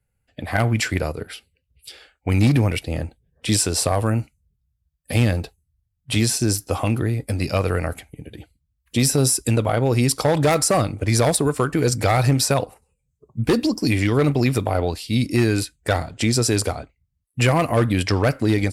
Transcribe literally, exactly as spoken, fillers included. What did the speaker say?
and how we treat others. We need to understand Jesus is sovereign, and Jesus is the hungry and the other in our community. Jesus in the Bible, he's called God's son, but he's also referred to as God himself. Biblically, if you're going to believe the Bible, he is God. Jesus is God. John argues directly against